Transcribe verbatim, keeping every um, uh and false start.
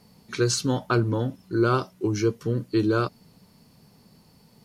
Classement allemand, la au Japon et la